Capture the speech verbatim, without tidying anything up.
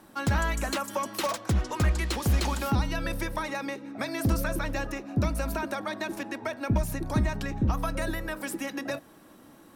I like girl a fuck fuck. Who make it pussy good? No hire me fi fire me. Menace to society. Don't them start a ride and fit the bread. No bust it quietly. Have a girl in every state. The